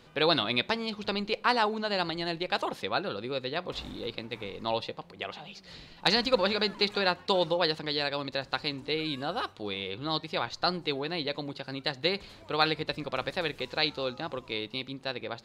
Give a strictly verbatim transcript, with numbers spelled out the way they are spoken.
Pero bueno, en España es justamente a la una de la mañana del día catorce, ¿vale? Os lo digo desde ya, por si hay gente que no lo sepa, pues ya lo sabéis. Así que chicos, pues básicamente esto era todo. Vaya zancalla que acabo de meter a esta gente. Y nada, pues una noticia bastante buena. Y ya con muchas ganitas de probar el G T A cinco para P C, a ver qué trae todo el tema, porque tiene pinta de que va a estar